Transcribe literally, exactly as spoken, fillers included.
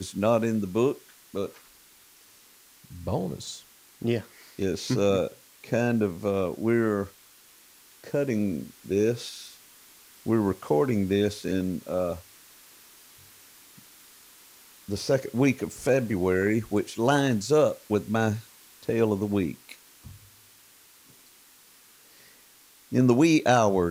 It's not in the book, but bonus. Yeah. It's uh, kind of, uh, we're cutting this. We're recording this in uh, the second week of February, which lines up with my tale of the week. In the wee hours